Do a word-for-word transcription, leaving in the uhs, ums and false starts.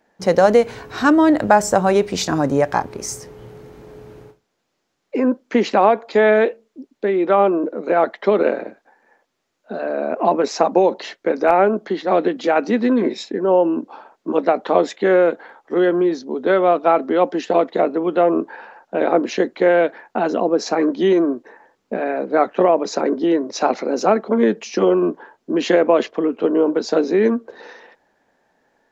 تعداد همان بسته های پیشنهادی قبلی است. این پیشنهاد که به ایران راکتور آب سبک بدن پیشنهاد جدیدی نیست. اینو مدت هاست که روی میز بوده و غربی ها پیشنهاد کرده بودن همیشه که از آب سنگین، راکتور آب سنگین صرف نظر کنید چون میشه باش پلوتونیوم بسازیم.